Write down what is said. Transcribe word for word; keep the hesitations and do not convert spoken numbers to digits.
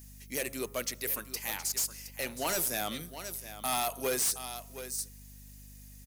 You had to do a bunch of different tasks, and one of them uh, was was